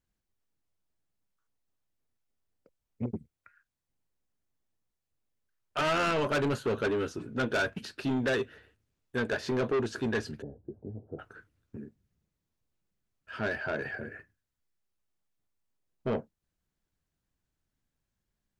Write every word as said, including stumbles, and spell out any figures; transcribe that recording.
ああ、わかります、わかります。なんか、チキンライ、なんかシンガポールチキンライスみたいなやつですね、おそらく。うん、はいはいはい。うん。